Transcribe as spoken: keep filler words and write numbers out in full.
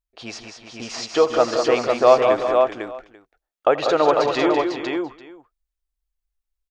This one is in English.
He's, he's, he's stuck on the same thought loop. I just don't know what to do. What to do.